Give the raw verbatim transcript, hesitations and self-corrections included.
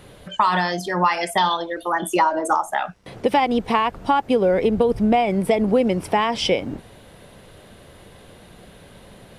Pradas, your Y S L, your Balenciagas also. The fanny pack popular in both men's and women's fashion.